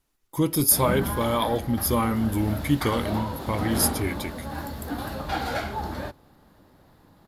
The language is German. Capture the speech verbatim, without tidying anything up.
Kurze Zeit war er auch mit seinem Sohn Peter in Paris tätig.